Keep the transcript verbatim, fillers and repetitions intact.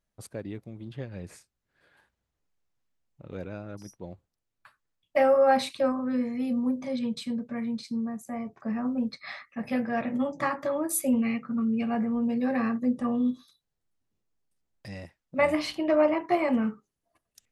Lascaria com vinte reais. Agora é muito bom. Eu acho que eu vivi muita gente indo pra Argentina nessa época, realmente. Só que agora não tá tão assim, né? A economia lá deu uma melhorada, então. É, Mas é. acho que ainda vale a pena.